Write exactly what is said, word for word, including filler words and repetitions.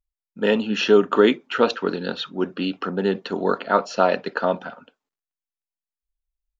Men who showed great trustworthiness would be permitted to work outside the compound.